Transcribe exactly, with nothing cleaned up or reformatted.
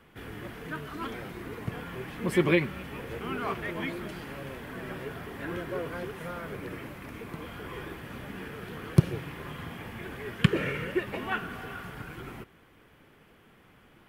Muss sie bringen.